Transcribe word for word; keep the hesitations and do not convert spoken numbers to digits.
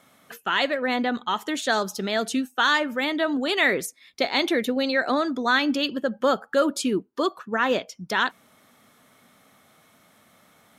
five at random off their shelves to mail to five random winners. To enter to win your own blind date with a book, go to book riot dot com.